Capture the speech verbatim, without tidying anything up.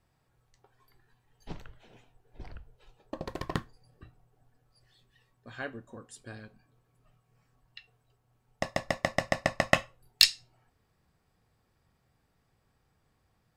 The Hybrid Corpse pad.